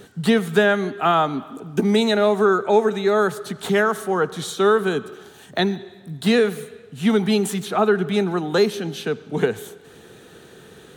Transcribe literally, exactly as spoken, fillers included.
give them um, dominion over, over the earth, to care for it, to serve it, and give human beings each other to be in relationship with.